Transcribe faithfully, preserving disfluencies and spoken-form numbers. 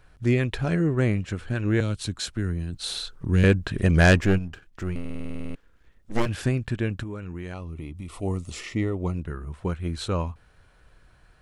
The entire range of Henriotte's experience, read, imagined, dreamed, then fainted into unreality before the sheer wonder of what he saw.